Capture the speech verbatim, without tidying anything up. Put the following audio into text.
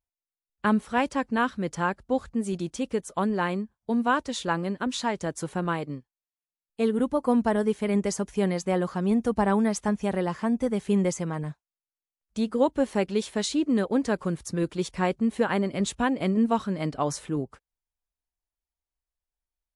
Am Freitagnachmittag buchten sie die Tickets online, um Warteschlangen am Schalter zu vermeiden. El grupo comparó diferentes opciones de alojamiento para una estancia relajante de fin de semana. Die Gruppe verglich verschiedene Unterkunftsmöglichkeiten für einen entspannenden Wochenendausflug.